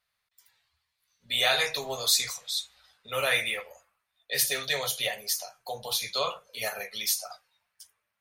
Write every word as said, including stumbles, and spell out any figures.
Viale tuvo dos hijos, Nora y Diego, este último es pianista, compositor y arreglista.